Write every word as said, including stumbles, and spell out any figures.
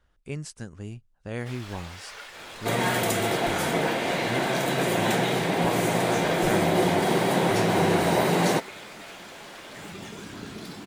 Instantly, there he was, laying on his back,